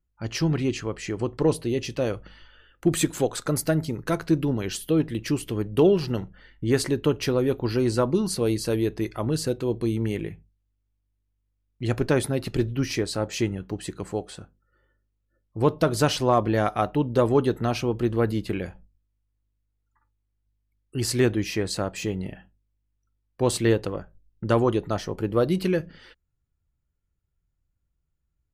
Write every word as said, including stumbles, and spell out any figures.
О чем речь вообще? Вот просто я читаю. Пупсик Фокс. Константин, как ты думаешь, стоит ли чувствовать должным, если тот человек уже и забыл свои советы, а мы с этого поимели? Я пытаюсь найти предыдущее сообщение от Пупсика Фокса. Вот так зашла, бля, а тут доводят нашего предводителя. И следующее сообщение. После этого доводят нашего предводителя.